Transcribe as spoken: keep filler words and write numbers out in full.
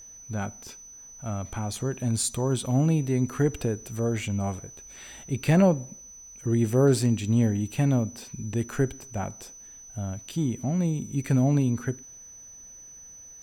that uh, password and stores only the encrypted version of it. It cannot reverse engineer. You cannot decrypt that uh, key. Only you can only encrypt.